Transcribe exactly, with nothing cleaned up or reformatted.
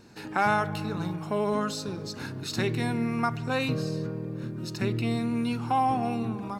Out killing horses. Who's taking my place? Who's taking you home, my